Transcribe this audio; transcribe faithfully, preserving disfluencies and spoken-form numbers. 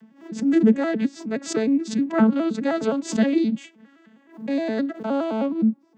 The guy is like saying super those guys on stage. And um